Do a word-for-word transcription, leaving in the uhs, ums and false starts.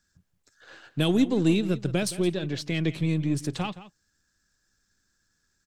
Now, we believe that the best way to understand a community is to talk